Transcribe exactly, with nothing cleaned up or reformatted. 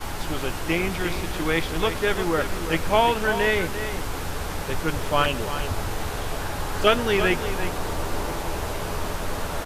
This was a dangerous situation. They looked everywhere. They called her name. They couldn't find her. Suddenly they